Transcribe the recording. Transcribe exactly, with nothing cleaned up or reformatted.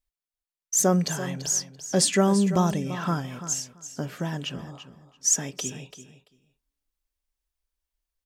Sometimes a strong body hides a fragile psyche.